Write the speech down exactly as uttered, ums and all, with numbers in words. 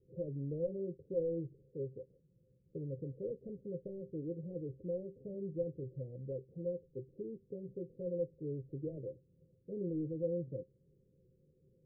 called normal closed circuit. So when the control comes from the factory, it has a small chrome jumper tab that connects the two sensor terminal screws together in these arrangements.